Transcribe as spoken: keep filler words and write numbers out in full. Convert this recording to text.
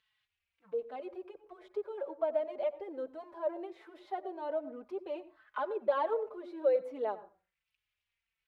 Bakery থেকে পুষ্টিকর উপাদানের একটা নতুন ধরনের সুস্বাদু নরম রুটি পেয়ে আমি দারুণ খুশি হয়েছিলাম।